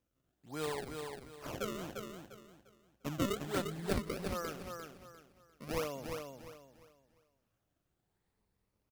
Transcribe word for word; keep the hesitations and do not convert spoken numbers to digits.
will will will